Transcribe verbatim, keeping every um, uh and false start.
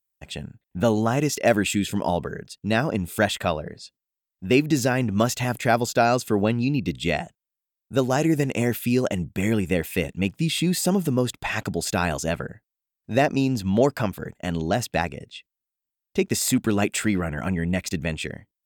The lightest ever shoes from Allbirds, now in fresh colors. They've designed must-have travel styles for when you need to jet. The lighter-than-air feel and barely-there fit make these shoes some of the most packable styles ever. That means more comfort and less baggage. Take the super light tree runner on your next adventure.